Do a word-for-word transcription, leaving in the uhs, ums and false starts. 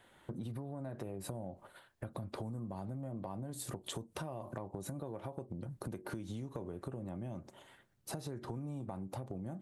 이 부분에 대해서 약간 돈은 많으면 많을수록 좋다라고 생각을 하거든요. 근데 그 이유가 왜 그러냐면 사실 돈이 많다 보면